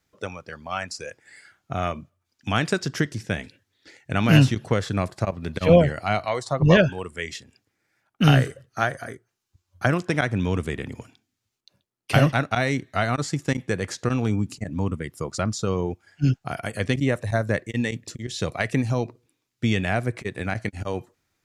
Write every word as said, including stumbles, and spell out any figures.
them with their mindset. Um, mindset's a tricky thing. And I'm going to mm. ask you a question off the top of the dome sure. here. I always talk about yeah. motivation. Mm. I, I, I, I don't think I can motivate anyone. Okay. I, I, I honestly think that externally we can't motivate folks. I'm so, mm. I, I think you have to have that innate to yourself. I can help be an advocate and I can help